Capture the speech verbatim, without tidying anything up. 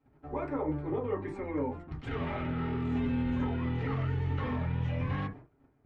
Welcome to another episode of